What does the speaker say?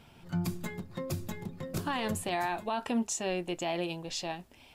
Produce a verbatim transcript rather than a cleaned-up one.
Hi, I'm Sarah. Welcome to the Daily English Show.